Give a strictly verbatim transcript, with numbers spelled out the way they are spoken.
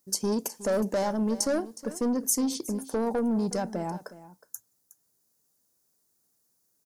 Bibliothek Wellberg-Mitte befindet sich im Forum Niederberg.